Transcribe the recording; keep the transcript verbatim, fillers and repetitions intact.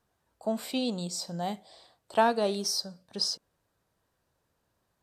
Confie nisso, né? Traga isso para o seu